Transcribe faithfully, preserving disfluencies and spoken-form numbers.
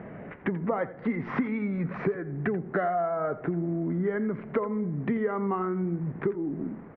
Dva tisíce dukátů jen v tom diamantu.